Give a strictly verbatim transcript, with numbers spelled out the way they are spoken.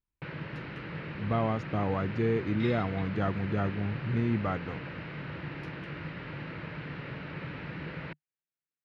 Bauer Tower jẹ́ ilé àwọn jagunjagun ní Ìbàdàn.